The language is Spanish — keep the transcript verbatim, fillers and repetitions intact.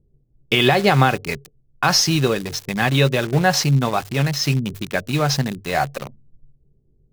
El Aya Market ha sido el escenario de algunas innovaciones significativas en el teatro.